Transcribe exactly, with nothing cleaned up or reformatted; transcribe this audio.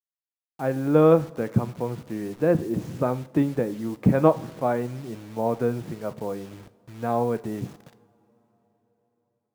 I love the kampung spirit. That is something that you cannot find in modern Singapore in nowadays.